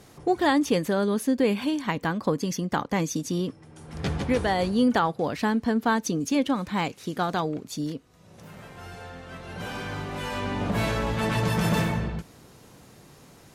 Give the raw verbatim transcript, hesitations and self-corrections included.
乌克兰谴责俄罗斯对黑海港口进行导弹袭击。日本樱岛火山喷发警戒状态提高到五级。